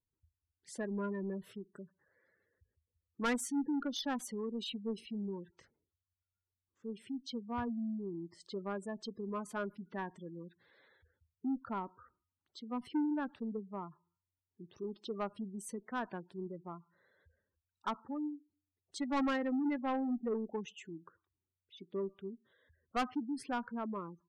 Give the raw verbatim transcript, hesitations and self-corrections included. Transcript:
Sărmana mea fiică, mai sunt încă șase ore și voi fi mort. Voi fi ceva imund, ceva zace pe masa amfiteatrelor, un cap ce va fi umblat undeva, un trunchi ce va fi disecat altundeva, apoi ce va mai rămâne va umple un coșciug și totul va fi dus la aclamat,